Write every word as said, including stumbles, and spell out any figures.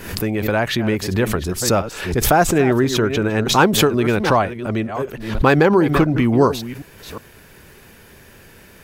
thing if it actually makes a difference. It's uh, it's fascinating research, and, and I'm certainly going to try it. I mean, my memory couldn't be worse.